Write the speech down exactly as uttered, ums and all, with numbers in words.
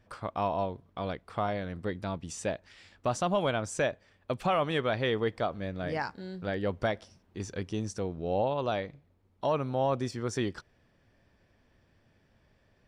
I'll, I'll, I'll like cry and then break down, be sad. But somehow when I'm sad, a part of me will be like, hey, wake up, man. Like, yeah. mm. like your back is against the wall. Like, all the more these people say you can't.